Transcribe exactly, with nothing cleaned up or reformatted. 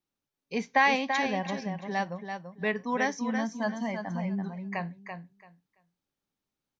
Está hecho de arroz inflado, verduras y una salsa de tamarindo picante.